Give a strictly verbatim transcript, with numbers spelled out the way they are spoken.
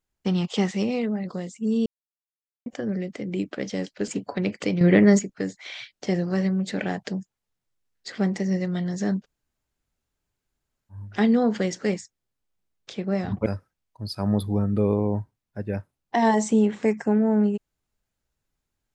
tenía que hacer o algo así. Entonces no lo entendí, pero ya después sí conecté neuronas y pues ya eso fue hace mucho rato. Eso fue antes de Semana Santa. Ah, no, fue después. Qué hueva. Bueno, cuando estábamos jugando allá. Ah, sí, fue como